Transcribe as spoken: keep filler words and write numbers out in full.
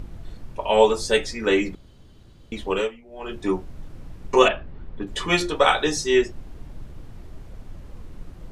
for all the sexy ladies, whatever you want to do. But the twist about this is